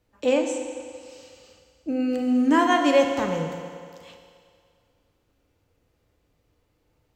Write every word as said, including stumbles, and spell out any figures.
es mmm, nada directamente.